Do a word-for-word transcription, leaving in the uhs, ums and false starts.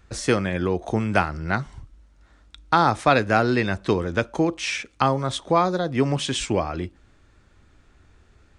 La lo condanna a fare da allenatore, da coach a una squadra di omosessuali.